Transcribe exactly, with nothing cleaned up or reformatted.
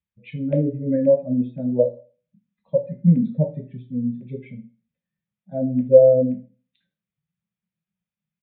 Many of you may not understand what Coptic means. Coptic just means Egyptian. And um,